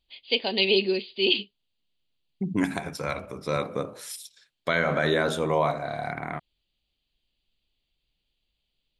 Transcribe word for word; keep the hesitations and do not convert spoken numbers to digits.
secondo i miei gusti. Eh, certo, certo. Poi vabbè, Jesolo è